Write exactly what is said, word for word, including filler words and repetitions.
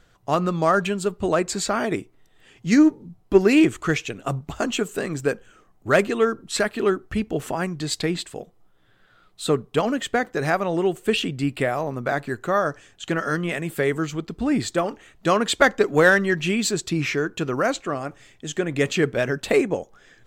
on the margins of polite society. You believe, Christian, a bunch of things that regular secular people find distasteful. So don't expect that having a little fishy decal on the back of your car is going to earn you any favors with the police. Don't, don't expect that wearing your Jesus t-shirt to the restaurant is going to get you a better table.